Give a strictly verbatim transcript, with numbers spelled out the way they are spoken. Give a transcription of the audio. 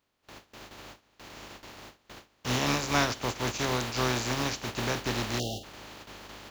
я не знаю что случилось джой извини что тебя перебила